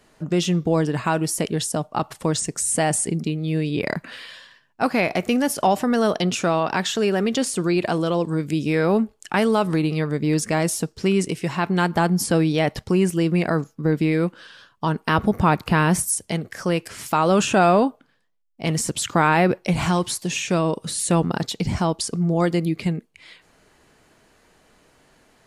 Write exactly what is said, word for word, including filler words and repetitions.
vision boards and how to set yourself up for success in the new year. Okay, I think that's all for my little intro. Actually, let me just read a little review. I love reading your reviews, guys. So please, if you have not done so yet, please leave me a review on Apple Podcasts and click follow show and subscribe. It helps the show so much. It helps more than you can